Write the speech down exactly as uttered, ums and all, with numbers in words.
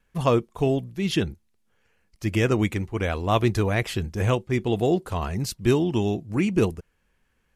of hope called Vision. Together we can put our love into action to help people of all kinds build or rebuild them.